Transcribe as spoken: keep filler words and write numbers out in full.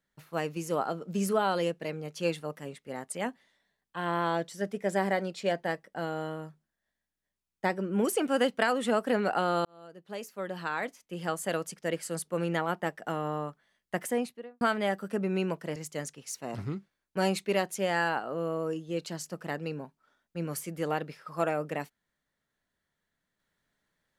aj vizuál, vizuál je pre mňa tiež veľká inšpirácia. A čo sa týka zahraničia, tak, uh, tak musím povedať pravdu, že okrem uh, The Place for the Heart, tí Helserovci, ktorých som spomínala, tak, uh, tak sa inšpirujem hlavne ako keby mimo kresťanských sfér. Uh-huh. Moja inšpirácia uh, je častokrát mimo. Mimo Cyndi Larby choreografie.